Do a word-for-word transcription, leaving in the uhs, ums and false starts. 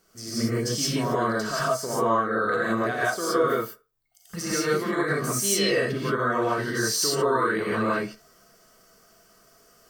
you can achieve longer, tussle longer, and like that sort of, because you know, people are going to come see it, and people are going to want to hear your story, and like,